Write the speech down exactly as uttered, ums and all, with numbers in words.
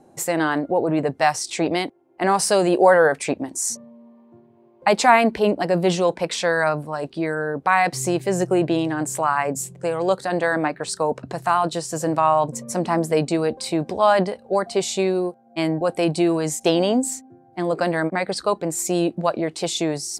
in on what would be the best treatment and also the order of treatments. I try and paint like a visual picture of like your biopsy physically being on slides. They are looked under a microscope. A pathologist is involved. Sometimes they do it to blood or tissue. And what they do is stainings and look under a microscope and see what your tissues